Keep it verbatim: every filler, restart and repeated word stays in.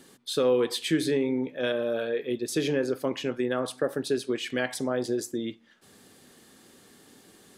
So it's choosing uh, a decision as a function of the announced preferences, which maximizes the